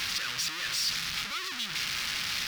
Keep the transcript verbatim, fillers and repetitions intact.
to L C S. For those of you